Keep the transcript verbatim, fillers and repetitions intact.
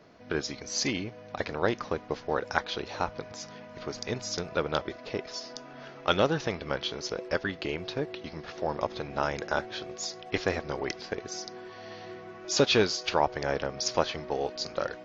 But as you can see, I can right-click before it actually happens. If it was instant, that would not be the case. Another thing to mention is that every game tick, you can perform up to nine actions, if they have no wait phase, such as dropping items, fletching bolts, and darts.